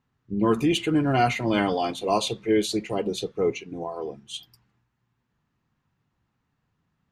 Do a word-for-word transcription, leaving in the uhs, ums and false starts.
Northeastern International Airlines had also previously tried this approach in New Orleans.